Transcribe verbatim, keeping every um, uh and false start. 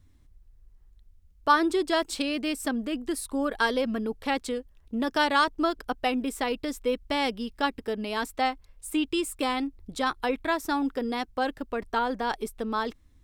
पंज जां छे दे संदिग्ध स्कोर आह्‌ले मनुक्खै च, नकारात्मक एपेंडिसाइटिस दे भैऽ गी घट्ट करने आस्तै सी टी स्कैन जां अल्ट्रासाउंड कन्नै परख पड़ताल दा इस्तेमाल